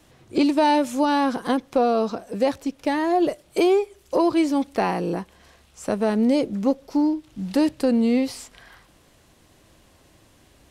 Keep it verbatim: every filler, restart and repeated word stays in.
Il va avoir un port vertical et horizontal. Ça va amener beaucoup de tonus